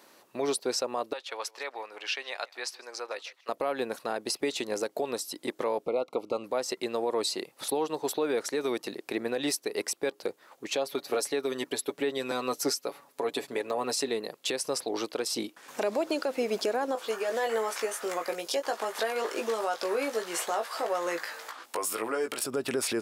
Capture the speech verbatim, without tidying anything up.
Мужество и самоотдача востребованы в решении ответственных задач, направленных на обеспечение законности и правопорядка в Донбассе и Новороссии. В сложных условиях следователи, криминалисты, эксперты участвуют в расследовании преступлений неонацистов против мирного населения. Честно служат России. Работников и ветеранов регионального следственного комитета поздравил и глава ТУИ Владислав Хавалык. Поздравляю председателя следственного